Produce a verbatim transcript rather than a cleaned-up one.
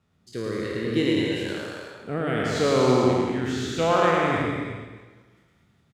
story at the beginning of the show. All right, so you're starting